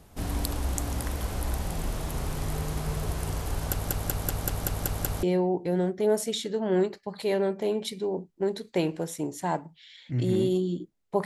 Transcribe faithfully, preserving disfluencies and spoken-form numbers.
Eu, eu não tenho assistido muito porque eu não tenho tido muito tempo, assim, sabe? Uhum. E